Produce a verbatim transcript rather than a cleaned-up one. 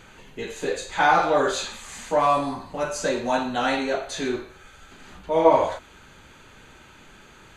It fits paddlers from, let's say, one ninety up to, oh,